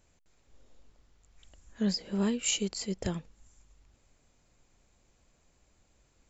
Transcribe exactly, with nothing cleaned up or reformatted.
развивающие цвета